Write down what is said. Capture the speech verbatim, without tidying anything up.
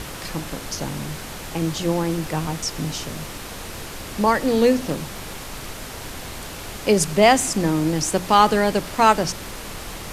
comfort zone and join God's mission. Martin Luther is best known as the father of the Protestant